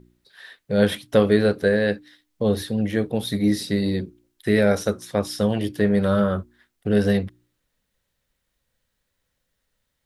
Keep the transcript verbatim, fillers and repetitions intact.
Eu acho que talvez até, pô, se um dia eu conseguisse ter a satisfação de terminar, por exemplo,